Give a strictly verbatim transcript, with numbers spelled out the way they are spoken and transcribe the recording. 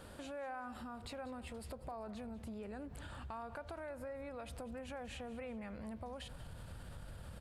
Вчера ночью выступала Дженет Йеллен, которая заявила, что в ближайшее время повышение